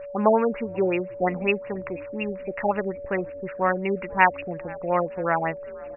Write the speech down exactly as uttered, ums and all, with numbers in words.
A moment he gazed, then hastened to seize the coveted place before a new detachment of Boers arrived.